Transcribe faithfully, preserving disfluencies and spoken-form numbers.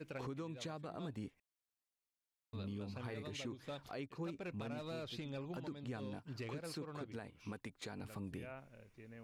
ꯈꯨꯗꯣꯡꯆꯥꯕ ꯑꯃꯗꯤ ꯅꯤꯌꯣꯝ ꯍꯥꯏꯔꯒꯁꯨ ꯑꯩꯈꯣꯏ ꯃꯅꯤꯄꯨꯔꯗ ꯑꯗꯨꯛ ꯌꯥꯝꯅ ꯈꯨꯠꯁꯨ ꯈꯨꯠꯂꯥꯏ ꯃꯇꯤꯛ ꯆꯥꯅ ꯐꯪꯗꯦ꯫